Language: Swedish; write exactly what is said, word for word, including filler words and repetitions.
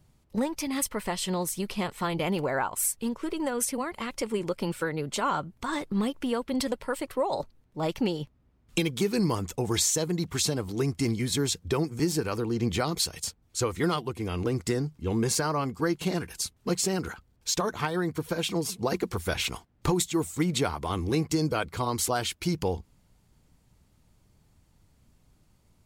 LinkedIn has professionals you can't find anywhere else, including those who aren't actively looking for a new job, but might be open to the perfect role, like me. In a given month, over seventy percent of LinkedIn users don't visit other leading job sites. So if you're not looking on LinkedIn, you'll miss out on great candidates, like Sandra. Start hiring professionals like a professional. Post your free job on linkedin dot com slash people